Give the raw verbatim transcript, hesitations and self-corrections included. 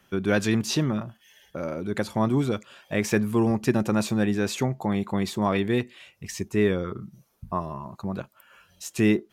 de la Dream Team euh, de quatre-vingt-douze, avec cette volonté d'internationalisation quand ils, quand ils sont arrivés, et que c'était euh, un, comment dire, c'était